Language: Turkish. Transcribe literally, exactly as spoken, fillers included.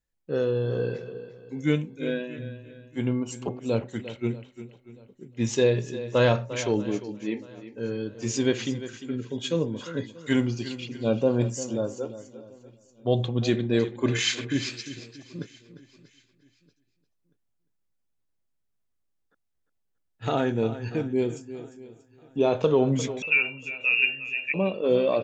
Eee, bugün, eee, günümüz popüler kültürün bize dayatmış olduğu diyeyim, eee, dizi ve film kültürünü konuşalım mı? Günümüzdeki filmlerden ve dizilerden. Montumun cebinde yok kuruş. Aynen. Ne yazık ki. Ya tabii o müzik ama, eee